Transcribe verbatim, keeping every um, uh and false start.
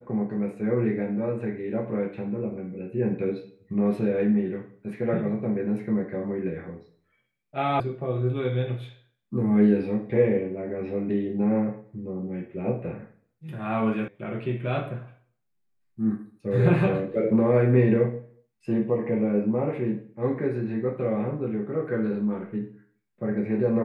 como que me estoy obligando a seguir aprovechando la membresía, entonces no sé, ahí miro. Es que la cosa también es que me queda muy lejos. Ah, eso para vos es lo de menos. No, y eso que la gasolina, no, no hay plata. Ah, pues ya, claro que hay plata. Mm, sobre todo, pero no, ahí miro. Sí, porque la de SmartFit, aunque si sigo trabajando, yo creo que la de SmartFit, porque es que ya no